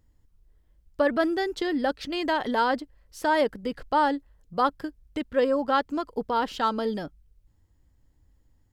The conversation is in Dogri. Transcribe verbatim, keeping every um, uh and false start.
प्रबंधन च लक्षणें दा ईलाज, सहायक दिक्खभाल, बक्ख ते प्रयोगात्मक उपाऽ शामल न।